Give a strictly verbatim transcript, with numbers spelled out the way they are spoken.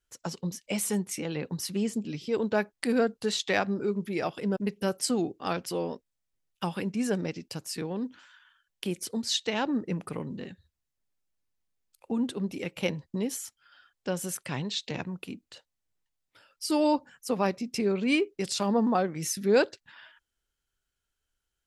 Also ums Essenzielle, ums Wesentliche und da gehört das Sterben irgendwie auch immer mit dazu. Also auch in dieser Meditation geht es ums Sterben im Grunde und um die Erkenntnis, dass es kein Sterben gibt. So, soweit die Theorie. Jetzt schauen wir mal, wie es wird.